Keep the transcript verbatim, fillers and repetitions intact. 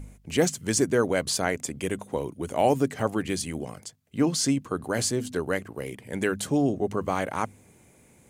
Just visit their website to get a quote with all the coverages you want. You'll see Progressive's direct rate, and their tool will provide options